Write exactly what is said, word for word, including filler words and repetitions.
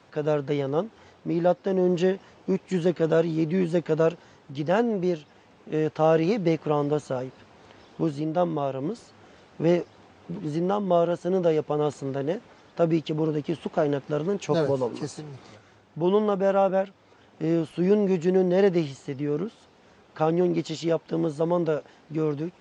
kadar dayanan, milattan önce üç yüze kadar, yedi yüze kadar giden bir e, tarihi background'a sahip. Bu zindan mağaramız ve zindan mağarasını da yapan aslında ne? Tabii ki buradaki su kaynaklarının çok evet, bol olması. Kesinlikle. Bununla beraber e, suyun gücünü nerede hissediyoruz? Kanyon geçişi yaptığımız zaman da gördük.